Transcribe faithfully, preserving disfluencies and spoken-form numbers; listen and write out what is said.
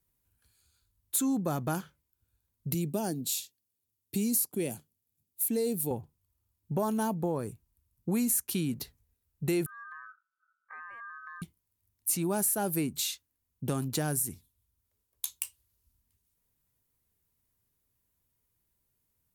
two Baba, D'banj, P-Square, Flavour, Burna Boy, Wizkid, Davido, Tiwa Savage, Don Jazzy.